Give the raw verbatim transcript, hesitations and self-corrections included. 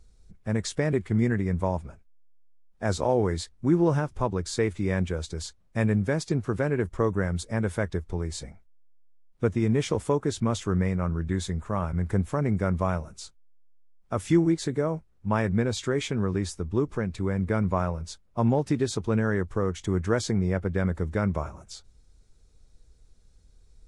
and expanded community involvement. As always, we will have public safety and justice, and invest in preventative programs and effective policing. But the initial focus must remain on reducing crime and confronting gun violence. A few weeks ago, my administration released the Blueprint to End Gun Violence, a multidisciplinary approach to addressing the epidemic of gun violence.